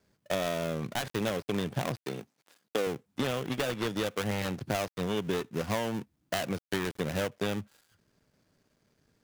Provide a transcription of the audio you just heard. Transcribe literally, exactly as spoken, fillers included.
Um, actually, no, it's going to be in Palestine. So, you know, you got to give the upper hand to Palestine a little bit. The home atmosphere is going to help them.